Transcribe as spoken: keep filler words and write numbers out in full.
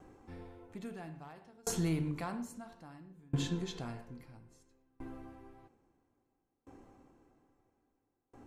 wie du dein weiteres Leben ganz nach deinen Wünschen gestalten kannst.